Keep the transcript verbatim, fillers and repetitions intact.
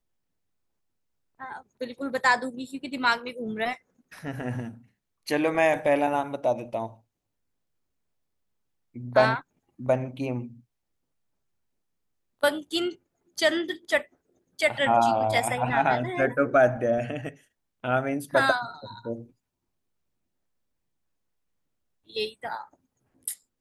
हाँ, बिल्कुल बता दूंगी क्योंकि दिमाग में घूम रहा है। चलो मैं पहला नाम बता देता हूँ। बन हाँ। बंकिम। बंकिम चंद्र चट चटर्जी, कुछ ऐसा ही नाम है हाँ, ना, है ना? चट्टोपाध्याय। हाँ, मीन्स पता है हाँ, सबको। यही था।